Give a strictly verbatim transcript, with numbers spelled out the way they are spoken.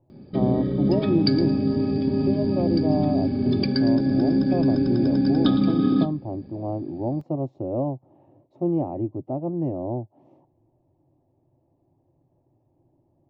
어, 구공일이는 쉬는 날이라 아침부터 우엉차 만들려고 한 시간 반 동안 우엉 썰었어요. 손이 아리고 따갑네요.